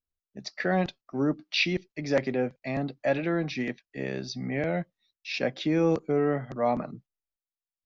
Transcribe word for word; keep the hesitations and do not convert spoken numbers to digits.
Its current Group Chief Executive and Editor-in-Chief is Mir Shakil-ur-Rahman.